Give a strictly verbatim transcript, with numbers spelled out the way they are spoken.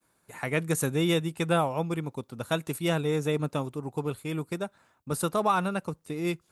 حاجات جسدية دي كده عمري ما كنت دخلت فيها، اللي هي زي ما انت ما بتقول ركوب الخيل وكده. بس طبعا انا كنت ايه،